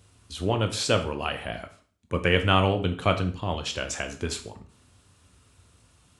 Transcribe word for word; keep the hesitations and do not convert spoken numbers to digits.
It's one of several I have, but they have not all been cut and polished as has this one.